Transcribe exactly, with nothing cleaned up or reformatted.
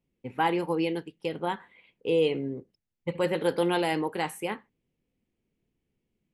de varios gobiernos de izquierda eh, después del retorno a la democracia.